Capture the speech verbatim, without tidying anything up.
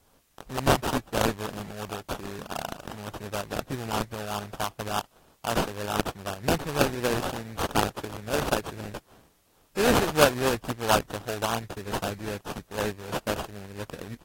we need two flavor in order to uh, in order to that, that people might go on and talk about also relaxing environmental regulations, and those types of things. So this is what really people like to hold on to, this idea of cheap labor, especially when we look at